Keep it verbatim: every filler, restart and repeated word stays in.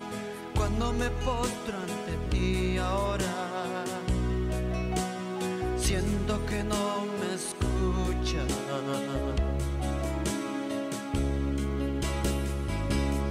Cuando me postro ante ti ahora, siento que no me escuchas.